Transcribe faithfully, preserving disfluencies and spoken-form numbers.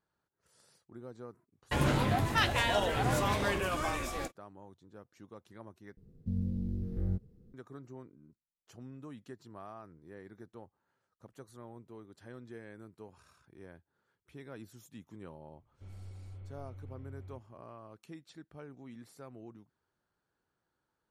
우리가 저 뭐 진짜 뷰가 기가 막히게 이제 그런 좋은 점도 있겠지만 예 이렇게 또 갑작스러운 또 자연재해는 또 예 피해가 있을 수도 있군요. 자, 그 반면에 또 아, 케이 칠팔구일삼오육